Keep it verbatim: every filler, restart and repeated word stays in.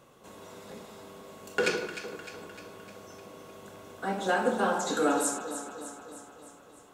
I plan the path to grass.